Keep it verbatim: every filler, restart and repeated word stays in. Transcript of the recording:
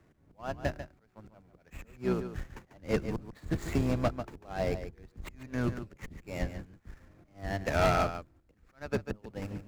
One, the first one I'm going to show you, and it looks to seem like there's two new skins, and uh, in front of a building,